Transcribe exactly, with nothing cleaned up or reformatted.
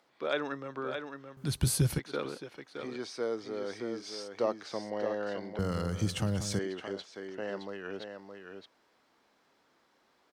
But I don't remember. I don't remember the specifics, the specifics of it. Of he just says uh, he just he's says, uh, stuck he's somewhere, stuck and uh, he's trying to save his family or his family or his.